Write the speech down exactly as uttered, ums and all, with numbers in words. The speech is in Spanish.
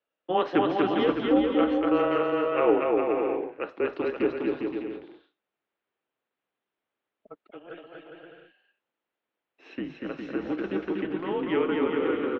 No, se se podía hasta ahora, hasta estos días. Sí, sí, hace mucho tiempo que no, y ahora